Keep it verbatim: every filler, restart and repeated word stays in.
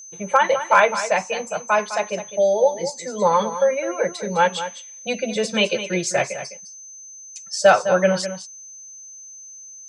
If you find that five seconds, a five second hold is too long for you or too much, you can just make it three seconds. So we're going to